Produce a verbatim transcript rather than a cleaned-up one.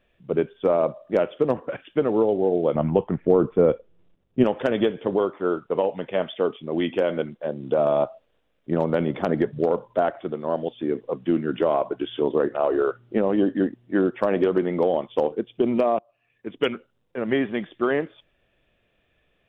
But it's uh, yeah, it's been a it's been a real whirlwind. I'm looking forward to, you know, kind of getting to work here. Development camp starts in the weekend, and and uh, you know, and then you kind of get more back to the normalcy of, of doing your job. It just feels right now you're you know you're you're you're trying to get everything going. So it's been uh, it's been an amazing experience.